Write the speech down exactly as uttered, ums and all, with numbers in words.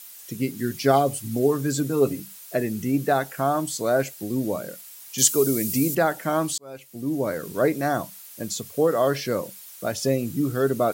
to get your jobs more visibility at Indeed.com slash Blue Wire. Just go to Indeed.com slash Blue Wire right now and support our show by saying you heard about